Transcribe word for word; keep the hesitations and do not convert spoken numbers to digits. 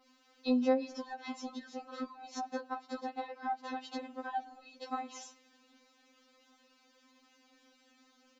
Injuries to the passengers and crew resulted after the aircraft crashed into an unruly device.